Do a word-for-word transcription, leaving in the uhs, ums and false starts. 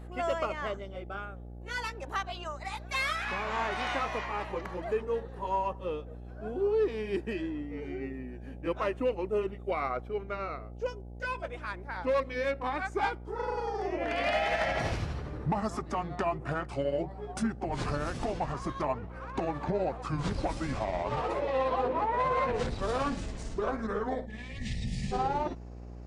คิดจะตอบแทนยังไงบ้างน่ารักอย่าพาไปอยู่เล่นจ้าใช่ที่ชอบสปาขนผมได้นุ่มคอเอออุ้ยเดี๋ยวไปช่วงของเธอดีกว่าช่วงหน้าช่วงเจ้าปฏิหารค่ะช่วงนี้พักสักครู่มหัศจรรย์การแพ้ท้องที่ตอนแพ้ก็มหัศจรรย์ตอนคลอดถึงปาฏิหาริย์แบงค์แบงค์อยู่ไหนลูก